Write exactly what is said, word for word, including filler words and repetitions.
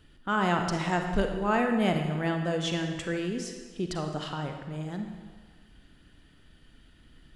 "I ought to have put wire netting around those young trees," he told the hired man.